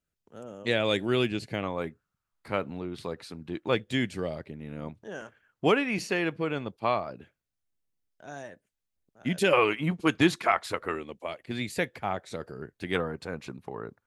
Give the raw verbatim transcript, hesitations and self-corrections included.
Oh. Yeah, like really just kind of like cutting loose like some dude, like dudes rocking, you know. Yeah. What did he say to put in the pod? I, I you tell you put this cocksucker in the pod because he said cocksucker to get our attention for it.